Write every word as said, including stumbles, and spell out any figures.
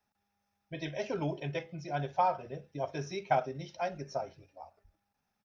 Mit dem Echolot entdeckten sie eine Fahrrinne, die auf der Seekarte nicht eingezeichnet war.